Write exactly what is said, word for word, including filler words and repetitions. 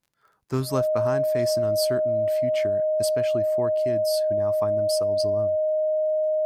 Those left behind face an uncertain future, especially four kids who now find themselves alone.